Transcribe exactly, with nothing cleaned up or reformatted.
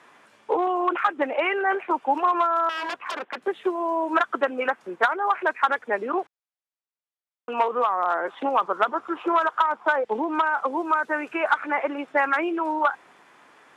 ولحد الان الحكومه ما ما تحركتش ومرقده الملف نتاعنا، واحنا تحركنا اليوم. الموضوع شنو بالضبط وشنو اللي قاعد صاير؟ هما هما تويكي احنا اللي سامعين